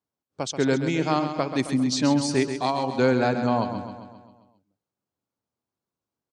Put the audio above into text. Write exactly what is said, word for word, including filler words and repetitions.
Parce que le miracle, par définition, c'est hors de la norme.